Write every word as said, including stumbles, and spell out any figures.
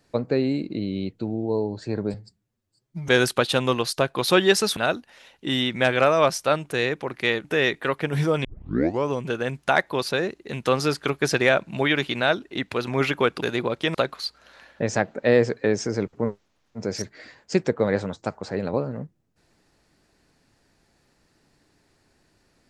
Ponte ahí y tú sirve. Ve despachando los tacos. Oye, ese es un final y me agrada bastante, ¿eh? Porque te- creo que no he ido a ningún lugar donde den tacos, ¿eh? Entonces creo que sería muy original y pues muy rico de tu. Te digo, aquí en tacos. Exacto, es- ese es el punto. Es decir, sí te comerías unos tacos ahí en la boda, ¿no?